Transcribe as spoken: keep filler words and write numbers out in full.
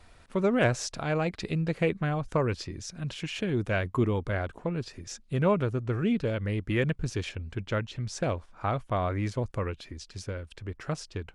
For the rest, I like to indicate my authorities and to show their good or bad qualities, in order that the reader may be in a position to judge himself how far these authorities deserve to be trusted.